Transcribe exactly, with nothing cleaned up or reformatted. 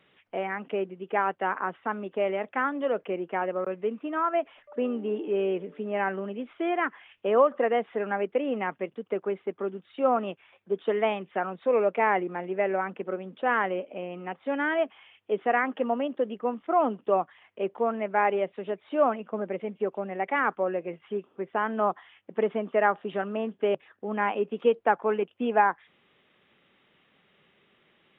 è anche dedicata a San Michele Arcangelo, che ricade proprio il ventinove, quindi eh, finirà lunedì sera, e oltre ad essere una vetrina per tutte queste produzioni d'eccellenza, non solo locali ma a livello anche provinciale e nazionale, e sarà anche momento di confronto eh, con varie associazioni, come per esempio con la Capol, che sì, quest'anno presenterà ufficialmente una etichetta collettiva